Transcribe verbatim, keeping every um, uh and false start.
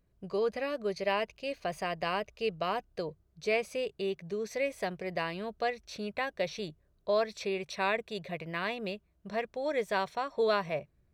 गोधरा गुजरात के फ़सादात के बाद तो, जैसे एक दूसरे संप्रदायों पर छींटाकशी, और छेड़छाड़ की घटनाएं में, भरपूर इज़ाफ़ा हुआ है.